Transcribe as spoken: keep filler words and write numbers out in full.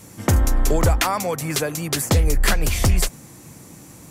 Oder Amor, dieser Liebesengel kann nicht schießen.